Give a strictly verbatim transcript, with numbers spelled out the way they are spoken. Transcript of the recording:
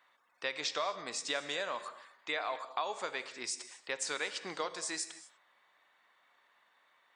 der gestorben ist, ja mehr noch, der auch auferweckt ist, der zur Rechten Gottes ist